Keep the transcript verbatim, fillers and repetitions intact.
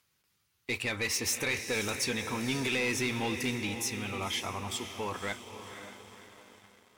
e che avesse strette relazioni con gli inglesi, molti indizi me lo lasciavano supporre.